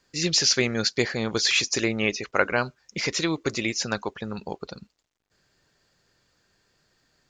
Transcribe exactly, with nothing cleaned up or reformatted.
Гордимся своими успехами в осуществлении этих программ и хотели бы поделиться накопленным опытом.